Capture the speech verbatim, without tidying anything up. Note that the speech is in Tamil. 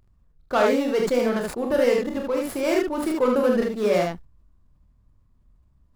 கழுவி வச்ச என்னோட ஸ்கூட்டரை எடுத்துட்டு போய் சேறு பூசி கொண்டு வந்திருக்கிய.